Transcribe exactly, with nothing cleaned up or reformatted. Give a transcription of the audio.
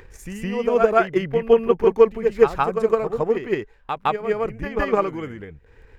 CEO দ্বারা এই বিপন্ন প্রকল্পটিকে সাহায্য করার খবর পেয়ে আপনি আমার দিনটাই ভালো করে দিলেন।